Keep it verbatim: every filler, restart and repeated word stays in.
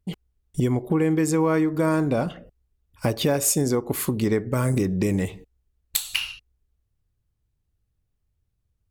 ye mukulembeze wa Uganda akyasinze okufugira ebbanga eddene.